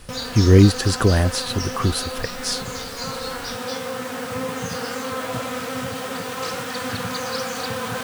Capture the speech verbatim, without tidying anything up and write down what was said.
He raised his glance to the crucifix.